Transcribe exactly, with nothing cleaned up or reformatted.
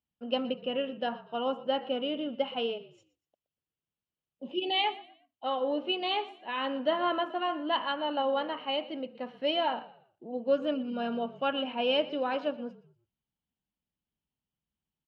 جنب الcareer ده، خلاص ده كاريري وده حياتي. وفي ناس آه، وفي ناس عندها مثلًا لأ، أنا لو أنا حياتي متكفية وجوزي م موفّر لي حياتي وعايشة في مس